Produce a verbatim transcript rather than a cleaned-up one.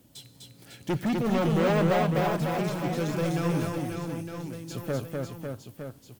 Do people know more about baptized because they know me?